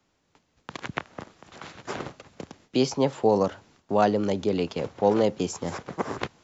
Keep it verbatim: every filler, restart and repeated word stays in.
песня voler валим на гелике полная песня